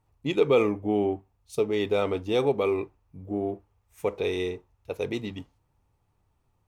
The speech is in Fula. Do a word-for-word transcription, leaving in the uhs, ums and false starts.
ɗiɗaɓal goo so ɓeydama jeegoɓal goo fotaye tataɓe ɗiɗi.